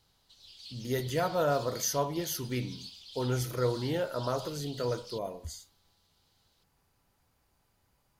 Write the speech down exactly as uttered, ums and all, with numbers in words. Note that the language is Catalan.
Viatjava a Varsòvia sovint, on es reunia amb altres intel·lectuals.